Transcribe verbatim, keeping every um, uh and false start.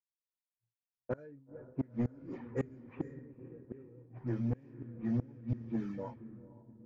Ah, il y a qui disent et le ciel est le maître du monde musulman.